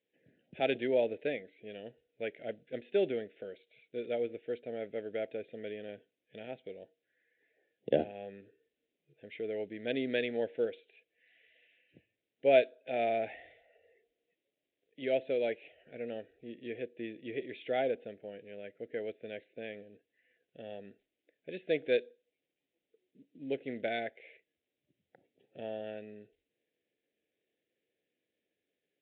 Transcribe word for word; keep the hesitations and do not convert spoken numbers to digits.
how to do all the things, you know. Like, I, I'm still doing first. That was the first time I've ever baptized somebody in a in a hospital. Yeah. Um, I'm sure there will be many, many more firsts. But uh, you also, like, I don't know, you, you hit the you hit your stride at some point, and you're like, okay, what's the next thing? And um, I just think that looking back on